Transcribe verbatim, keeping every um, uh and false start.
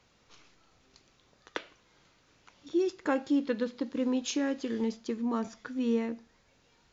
есть какие то достопримечательности в москве